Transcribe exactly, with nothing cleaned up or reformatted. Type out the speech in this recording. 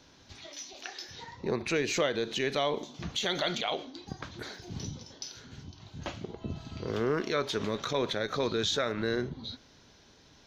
用最帅的绝招香港脚。嗯，要怎么扣才扣得上呢？